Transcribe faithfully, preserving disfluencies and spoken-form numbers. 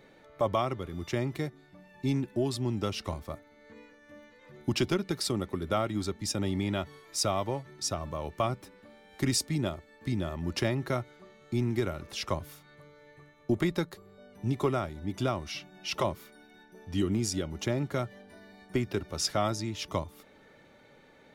pa Barbare Mučenke in Ozmunda Škofa. V četrtek so na koledarju zapisana imena Savo, Saba Opat, Krispina, Pina Mučenka in Gerald Škof. V petek Nikolaj Miklavž Škof, Dionizija Mučenka, Peter Pashazi Škof.